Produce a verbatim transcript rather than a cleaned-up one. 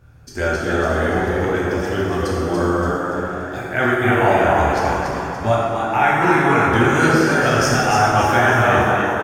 Dad's there, are able to put in the three months of work, every, you know, all that kind of stuff. But I really want to do this because I'm a fan of